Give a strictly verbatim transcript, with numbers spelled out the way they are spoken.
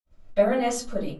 Baroness pudding.